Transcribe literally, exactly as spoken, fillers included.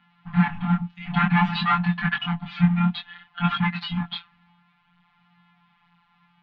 Wende, in der er sich ein Detektor befindet, reflektiert.